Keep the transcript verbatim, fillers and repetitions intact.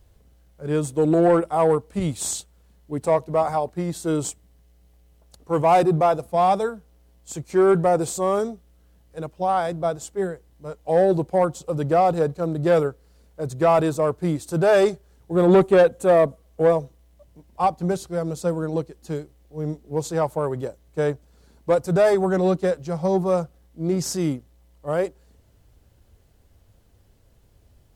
It is the Lord our peace. We talked about how peace is provided by the Father, secured by the Son, and applied by the Spirit. But all the parts of the Godhead come together as God is our peace. Today, we're going to look at, uh, well, optimistically, I'm going to say we're going to look at two. We, we'll see how far we get, okay? But today, we're going to look at Jehovah Nissi, all right?